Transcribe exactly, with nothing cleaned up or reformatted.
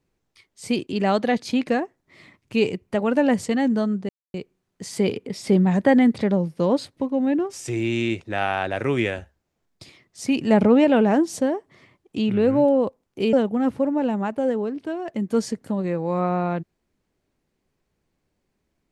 Sí, y la otra chica, que, ¿te acuerdas la escena en donde se, se matan entre los dos, poco menos? Sí, la, la rubia. Sí, la rubia lo lanza y Ujú. luego ella de alguna forma la mata de vuelta, entonces como que, wow,